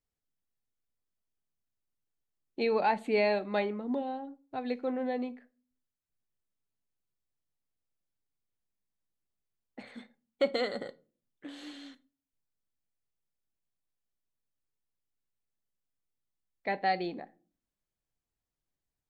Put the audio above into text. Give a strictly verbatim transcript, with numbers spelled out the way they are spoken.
Y así, de, my mamá, hablé con una Nick. Catarina.